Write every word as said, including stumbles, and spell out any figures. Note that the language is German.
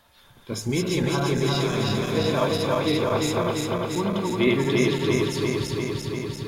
Das Mädchen hat sich ein Fell aus Teewasser und